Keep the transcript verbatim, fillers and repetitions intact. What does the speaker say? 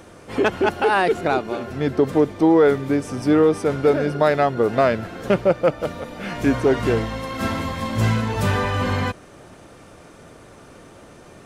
Me to put two and these zeros and then is my number, nine. It's okay.